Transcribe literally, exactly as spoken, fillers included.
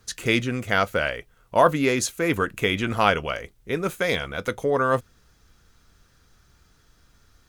It's Cajun Cafe, R V A's favorite Cajun hideaway, in the Fan at the corner of